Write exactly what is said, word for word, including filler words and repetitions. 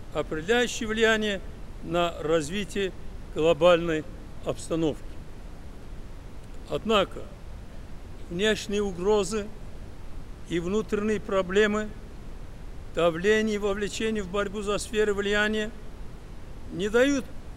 определяющее влияние на развитие глобальной обстановки. Однако внешние угрозы и внутренние проблемы, давление и вовлечение в борьбу за сферы влияния не дают